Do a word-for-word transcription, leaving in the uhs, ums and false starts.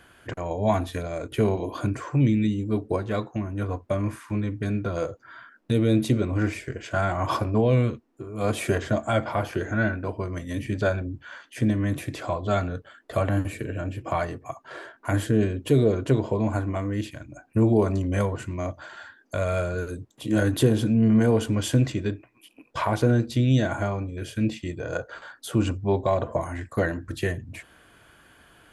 我忘记了，就很出名的一个国家公园叫做班夫那边的，那边基本都是雪山，然后很多呃雪山爱爬雪山的人都会每年去在那去那边去挑战的，挑战雪山去爬一爬，还是这个这个活动还是蛮危险的。如果你没有什么呃呃健身，没有什么身体的爬山的经验，还有你的身体的素质不够高的话，还是个人不建议去。